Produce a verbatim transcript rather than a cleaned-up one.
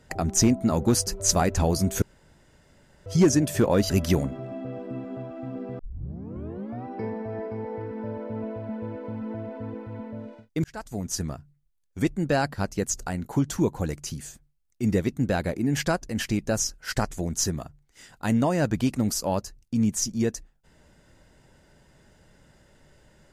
am zehnten August zweitausendfünf. Hier sind für euch Region. Im Stadtwohnzimmer. Wittenberg hat jetzt ein Kulturkollektiv. In der Wittenberger Innenstadt entsteht das Stadtwohnzimmer. Ein neuer Begegnungsort, initiiert